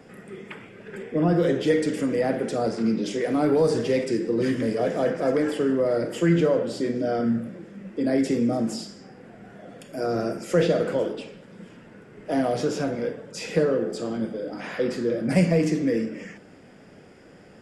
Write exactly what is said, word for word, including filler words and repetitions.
When I got ejected from the advertising industry, and I was ejected, believe me, I, I, I went through uh, three jobs in um, in eighteen months, uh, fresh out of college, and I was just having a terrible time of it. I hated it, and they hated me.